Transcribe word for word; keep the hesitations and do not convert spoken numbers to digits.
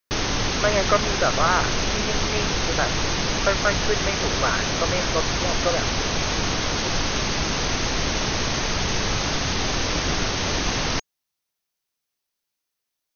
ไม่งั้นก็มีแบบว่าที่นิ่งๆคือแบบค่อยๆขึ้นไม่หวือหวาก็ไม่ลดรอบก็แบบ